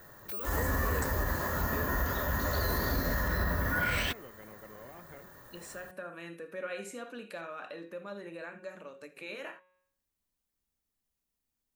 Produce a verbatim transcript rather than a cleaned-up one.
Exactamente, pero ahí se aplicaba el tema del gran garrote, que era